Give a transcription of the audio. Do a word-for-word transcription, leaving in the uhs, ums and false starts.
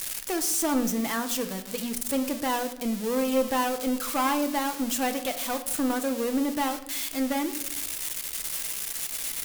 Those sums in algebra that you think about and worry about and cry about and try to get help from other women about, and then